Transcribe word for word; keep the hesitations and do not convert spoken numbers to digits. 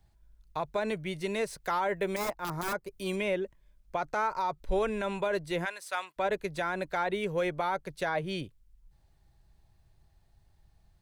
अपन business कार्डमे अहाँक email, पता आ फोन नम्बर जेहन सम्पर्क जानकारी होयबाक चाही।